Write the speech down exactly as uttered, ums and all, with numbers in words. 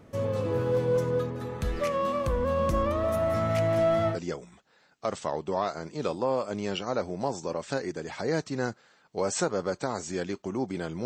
اليوم أرفع دعاء إلى الله أن يجعله مصدر فائدة لحياتنا وسبب تعزية لقلوبنا المؤمنة